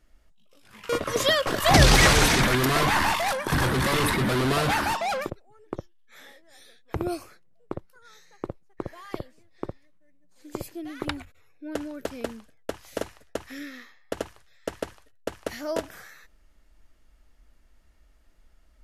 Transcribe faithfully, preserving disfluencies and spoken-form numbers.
Ты понимаешь? Bro. Guys, I'm just gonna do one more thing. Help.